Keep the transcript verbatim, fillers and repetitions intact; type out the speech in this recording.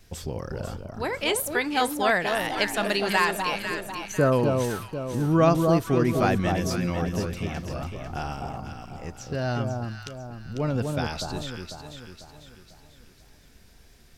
Florida. Florida. Where is Spring Hill, Florida, if somebody was asking? So, so roughly forty-five minutes north of Tampa. Um, it's um, one of the fastest